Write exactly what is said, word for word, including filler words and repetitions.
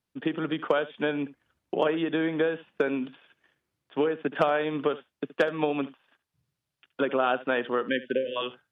And people will be questioning, why are you doing this? And it's a waste of time. But it's them moments like last night where it makes it all